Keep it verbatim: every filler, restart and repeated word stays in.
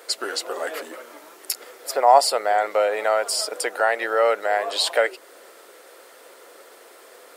experience been like for you? It's been awesome, man, but, you know, it's it's a grindy road, man. You just got to